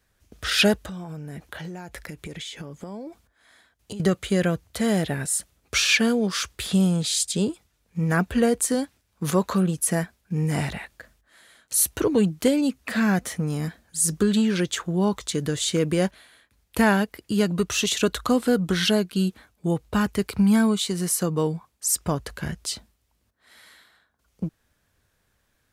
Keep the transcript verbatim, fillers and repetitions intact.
przeponę, klatkę piersiową i dopiero teraz przełóż pięści na plecy w okolice nerek. Spróbuj delikatnie zbliżyć łokcie do siebie, tak jakby przyśrodkowe brzegi łopatek miały się ze sobą spotkać.